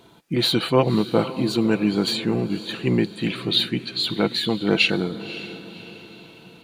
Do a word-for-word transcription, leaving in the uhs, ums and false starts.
Il se forme par isomérisation du triméthylphosphite sous l'action de la chaleur.